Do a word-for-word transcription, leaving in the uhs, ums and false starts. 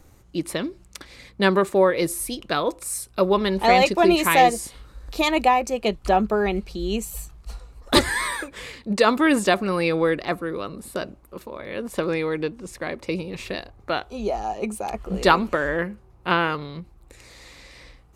eats him. Number four is seat belts. A woman frantically I like when he tries... said, can a guy take a dumper in peace? Dumper is definitely a word everyone's said before. It's definitely a word to describe taking a shit. But yeah, exactly. Dumper. Um,